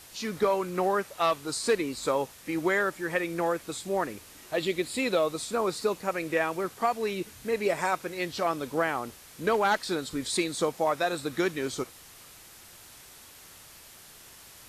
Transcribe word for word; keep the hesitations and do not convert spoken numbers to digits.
you go north of the city, so beware if you're heading north this morning. As you can see, though, the snow is still coming down. We're probably maybe a half an inch on the ground. No accidents we've seen so far. That is the good news. So